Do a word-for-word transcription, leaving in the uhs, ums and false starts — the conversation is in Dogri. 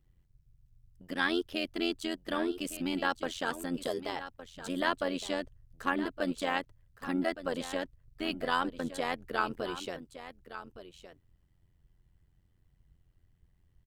ग्राईं खेतरें च त्र'ऊं किसमें दा प्रशासन चलदा ऐ जि'ला परिशद, खंड पंचैत, खंडत परिशद ते ग्राम पंचैत ग्राम परिशद।